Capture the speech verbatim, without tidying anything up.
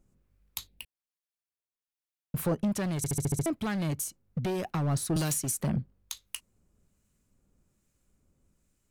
for internet. Seven planets dey our solar system.